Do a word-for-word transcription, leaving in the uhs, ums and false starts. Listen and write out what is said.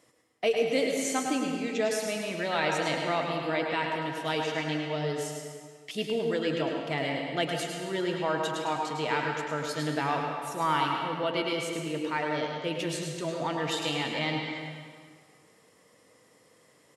I, it, something you just made me realize, and it brought me right back into flight training, was people really don't get it. Like, it's really hard to talk to the average person about flying or what it is to be a pilot. They just don't understand. And